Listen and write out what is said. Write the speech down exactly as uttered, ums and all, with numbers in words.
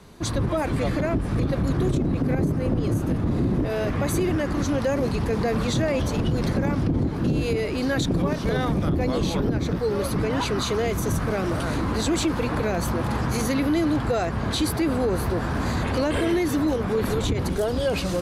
Что парк и храм – это будет очень прекрасное место. По Северной окружной дороге, когда въезжаете, и будет храм, и, и наш квартал, Конищево, наша полностью Конищево начинается с храма. Это же очень прекрасно. Здесь заливные луга, чистый воздух, колокольный звон будет звучать. Конечно.